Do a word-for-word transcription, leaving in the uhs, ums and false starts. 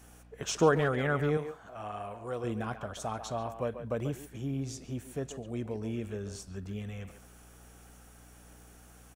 extraordinary interview. Uh, really knocked our socks off, but but he he's he fits what we believe is the D N A of